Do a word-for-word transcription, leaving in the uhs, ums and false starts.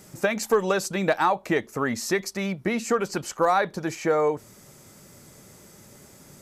Thanks for listening to Outkick three sixty. Be sure to subscribe to the show.